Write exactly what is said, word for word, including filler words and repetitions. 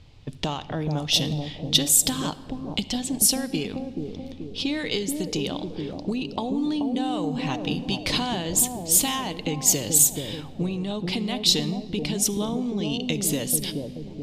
thought or emotion. Just stop. It doesn't serve you. Here is the deal. We only know happy because sad exists. We know connection because lonely exists.